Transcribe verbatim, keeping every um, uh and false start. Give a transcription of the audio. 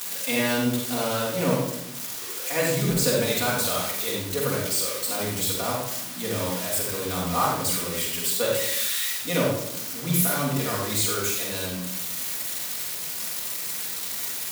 And, uh, you know, as you have said many times, Doc, in different episodes, not even just about, you know, ethically non-monogamous relationships, but, you know, we found in our research and then